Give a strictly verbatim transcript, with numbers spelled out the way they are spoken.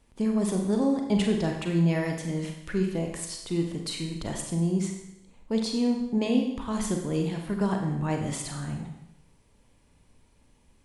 There was a little introductory narrative prefixed to the two destinies, which you may possibly have forgotten by this time.